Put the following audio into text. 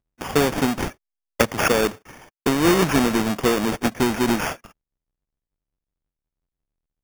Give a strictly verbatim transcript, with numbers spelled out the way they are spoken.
important episode. The reason it is important is because it is